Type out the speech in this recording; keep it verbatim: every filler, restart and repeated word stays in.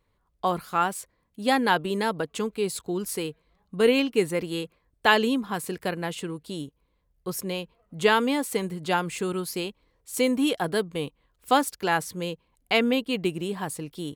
اور خاص یا نابینا بچوں کے اسکول سے بریل کے ذریعے تعلیم حاصل کرنا شروع کی اس نے جامعہ سندھ جامشورو سے سندھی ادب میں فرسٹ کلاس میں ایم اے کی ڈگری حاصل کی۔